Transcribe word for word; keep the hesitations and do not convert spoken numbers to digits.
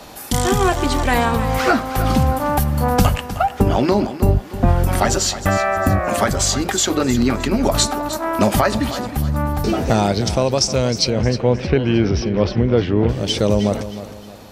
Ah, vai pedir pra ela. Não, não, não. Não faz assim. Não faz assim que o seu Danilinho aqui não gosta. Não faz biquinho. Ah, a gente fala bastante. É um reencontro feliz, assim. Gosto muito da Ju. Acho ela uma